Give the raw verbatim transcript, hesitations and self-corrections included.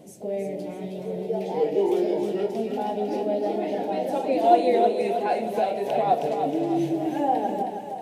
Square nine. Talking all year, how you solve this problem.